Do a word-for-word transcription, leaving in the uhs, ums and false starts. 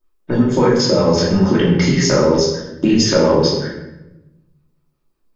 Lymphoid cells, including T cells, B cells,